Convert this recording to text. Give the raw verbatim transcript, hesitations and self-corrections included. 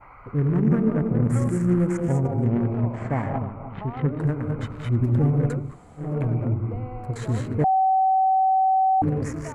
Remembering that mysterious old man fell, she took courage. She began to slowly pursue.